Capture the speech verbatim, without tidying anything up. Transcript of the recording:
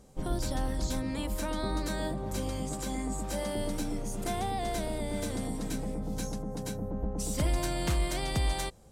Judging me from a distance, distance.